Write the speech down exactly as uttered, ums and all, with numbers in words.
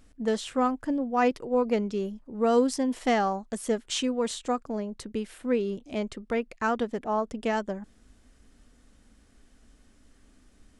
The shrunken white organdy rose and fell as if she were struggling to be free and to break out of it altogether.